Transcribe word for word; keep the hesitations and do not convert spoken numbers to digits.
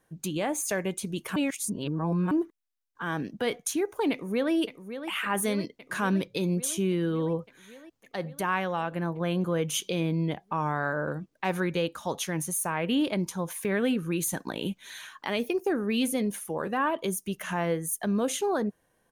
Dia started to become Roman. Um, but to your point, it really, it really hasn't really, come really, into really, really, a dialogue and a language in our everyday culture and society until fairly recently. And I think the reason for that is because emotional